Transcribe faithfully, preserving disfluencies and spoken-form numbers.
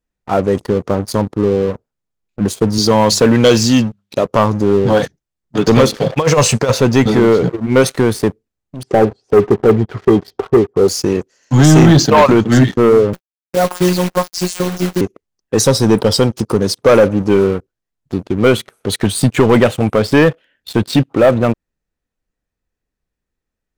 avec, euh, par exemple, euh, le soi-disant salut nazi de la part de, ouais, de, de Musk. Moi, j'en suis persuadé ouais, que ouais. Musk, c'est, ça n'a été pas du tout fait exprès, quoi. C'est, oui, c'est oui, c'est le oui. type... Euh... Et après, ils ont parti sur l'idée. Et ça, c'est des personnes qui connaissent pas la vie de, de, de Musk. Parce que si tu regardes son passé, ce type-là vient